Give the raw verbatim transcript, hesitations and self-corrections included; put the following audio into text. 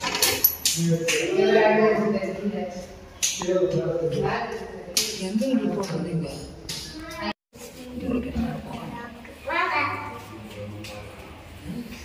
எந்த இடி போடுறீங்க?